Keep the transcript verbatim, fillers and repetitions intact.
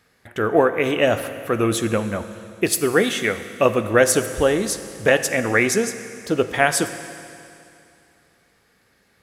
or A F for those who don't know. It's the ratio of aggressive plays, bets, and raises to the passive